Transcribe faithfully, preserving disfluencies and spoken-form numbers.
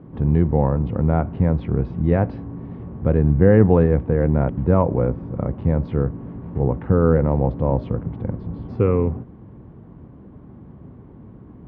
to newborns are not cancerous yet, but invariably, if they are not dealt with, uh, cancer will occur in almost all circumstances. So